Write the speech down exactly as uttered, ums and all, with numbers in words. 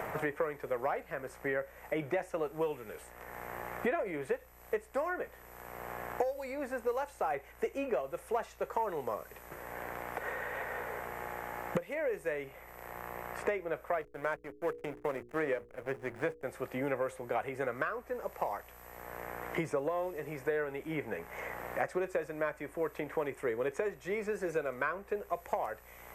It's referring to the right hemisphere, a desolate wilderness. You don't use it. It's dormant. All we use is the left side, the ego, the flesh, the carnal mind. But here is a statement of Christ in Matthew fourteen twenty-three of, of his existence with the universal God. He's in a mountain apart. He's alone, and he's there in the evening. That's what it says in Matthew fourteen twenty-three. When it says Jesus is in a mountain apart,